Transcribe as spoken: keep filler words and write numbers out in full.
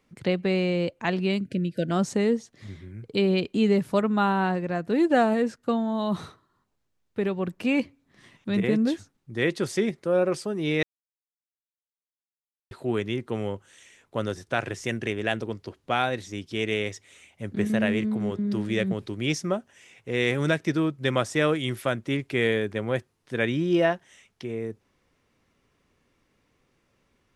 crepe alguien que ni conoces Ujú. eh, y de forma gratuita. Es como, ¿pero por qué? ¿Me De hecho, entiendes? de hecho, sí, toda la razón. Y es juvenil como cuando te estás recién revelando con tus padres y quieres empezar a ver como tu vida Mm, como tú misma. Eh, Es una actitud demasiado infantil que demostraría que